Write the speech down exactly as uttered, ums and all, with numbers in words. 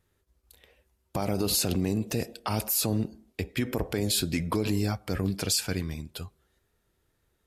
Paradossalmente Hudson è più propenso di Golia per un trasferimento.